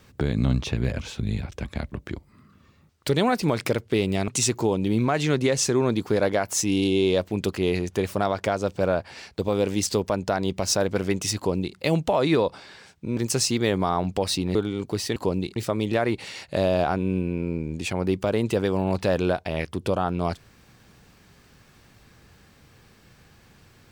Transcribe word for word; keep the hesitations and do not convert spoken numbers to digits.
poi non c'è verso di attaccarlo più. Torniamo un attimo al Carpegna, venti secondi. Mi immagino di essere uno di quei ragazzi appunto che telefonava a casa per, dopo aver visto Pantani passare per venti secondi. E un po' io, senza simile, ma un po' sì, in questione di secondi. I familiari, eh, han, diciamo dei parenti, avevano un hotel, eh, tuttora hanno